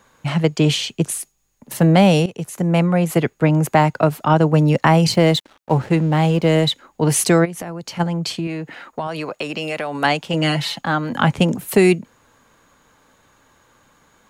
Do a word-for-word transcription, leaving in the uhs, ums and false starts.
have a dish, it's for me, it's the memories that it brings back of either when you ate it or who made it or the stories they were telling to you while you were eating it or making it. Um, I think food